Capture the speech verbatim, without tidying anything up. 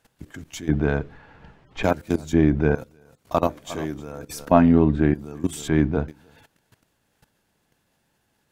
Kürtçeyi de, Çerkezceyi de, Arapçayı da, İspanyolcayı da, Rusçayı da